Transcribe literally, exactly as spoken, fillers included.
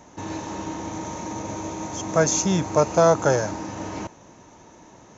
спаси потакая